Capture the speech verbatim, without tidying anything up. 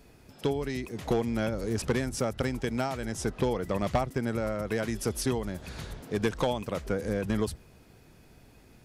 con esperienza trentennale nel settore, da una parte nella realizzazione e del contract, eh, nello